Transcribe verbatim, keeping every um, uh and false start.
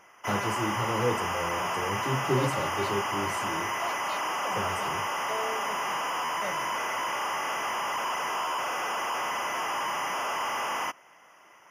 啊，就是他们会怎么怎么去推传这些故事，这样子。